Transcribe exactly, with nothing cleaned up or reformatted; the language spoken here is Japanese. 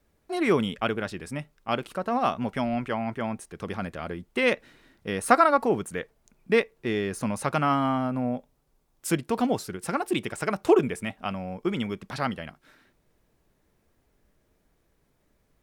跳ねるように歩くらしいですね。歩き方はもうピョンピョンピョンつって飛び跳ねて歩いて、えー、魚が好物でで、えー、その魚の釣りとかもする。魚釣りっていうか魚取るんですね。あの海に潜ってパシャみたいな。